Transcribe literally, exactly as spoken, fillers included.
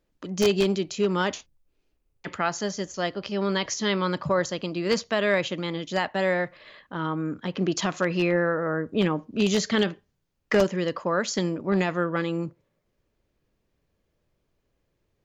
dig into too much process. It's like, okay, well, next time on the course, I can do this better. I should manage that better. Um, I can be tougher here, or, you know, you just kind of go through the course, and we're never running